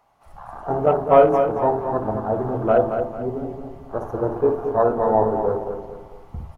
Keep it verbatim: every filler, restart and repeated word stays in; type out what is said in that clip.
Andernfalls bekommt man ein eigenes Leitungsmodul, das zur Betriebsschallmauer gehört.